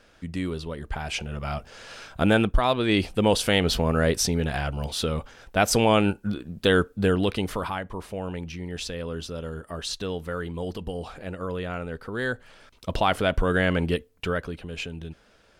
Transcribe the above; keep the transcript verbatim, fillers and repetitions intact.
you do is what you're passionate about. And then the, probably the most famous one, right? Seaman to Admiral. So that's the one they're, they're looking for high performing junior sailors that are, are still very moldable and early on in their career. Apply for that program and get directly commissioned. And